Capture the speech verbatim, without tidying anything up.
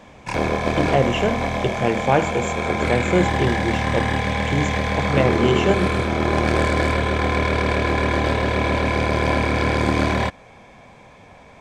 In addition, it clarifies the circumstances in which a piece of mediation